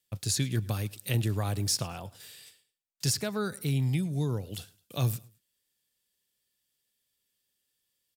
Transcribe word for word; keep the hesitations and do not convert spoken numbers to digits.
to suit your bike and your riding style. Discover a new world of